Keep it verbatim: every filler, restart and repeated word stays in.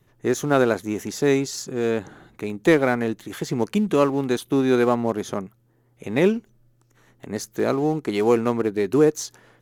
Es una de las dieciséis eh, que integran el trigésimo quinto álbum de estudio de Van Morrison. En él, en este álbum, que llevó el nombre de Duets,